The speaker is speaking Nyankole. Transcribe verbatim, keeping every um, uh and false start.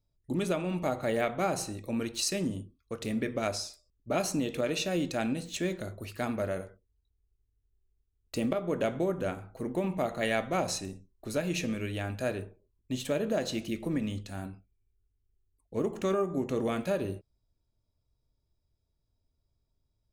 Gumizamu omu paaka ya baasi omuri Kisenyi otembe baasi. Baasi netwara eshaaha itaano n'ekicweka kuhika Mbarara. Temba boda boda kuruga omu paaka ya baasi kuza ah'ishomero rya Ntare nikitwara edakiika ikumi n'itaano. Orikutora oruguuto rwa Ntare